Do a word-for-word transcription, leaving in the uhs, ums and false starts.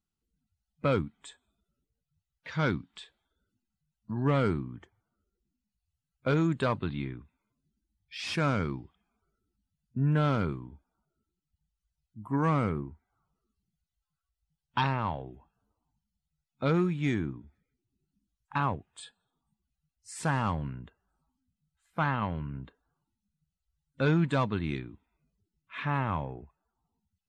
boat, coat, road. O W, show, know, grow. Ow, O U, out, sound, found. O W, how,